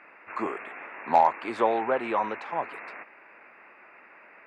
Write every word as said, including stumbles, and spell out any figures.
Good. Mark is already on the target.